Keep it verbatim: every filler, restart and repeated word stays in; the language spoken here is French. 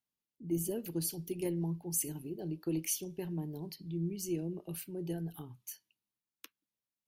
Des œuvres sont également conservées dans les collections permanentes du Museum of Modern Art.